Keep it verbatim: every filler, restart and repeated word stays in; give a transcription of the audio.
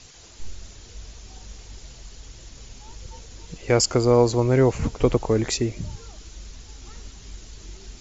я сказал звонарев кто такой алексей